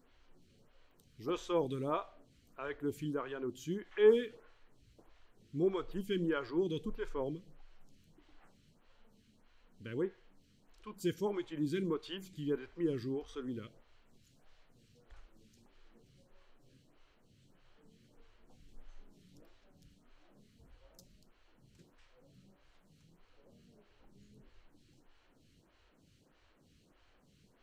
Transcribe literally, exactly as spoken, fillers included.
Je sors de là, avec le fil d'Ariane au-dessus, et mon motif est mis à jour dans toutes les formes. Ben oui, toutes ces formes utilisaient le motif qui vient d'être mis à jour, celui-là.